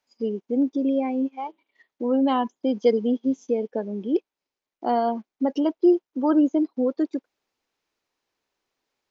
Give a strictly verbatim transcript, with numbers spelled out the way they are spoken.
Reason के लिए आई है, वो भी मैं आपसे जल्दी ही शेयर करूँगी। अ, मतलब कि वो रीज़न हो तो चुका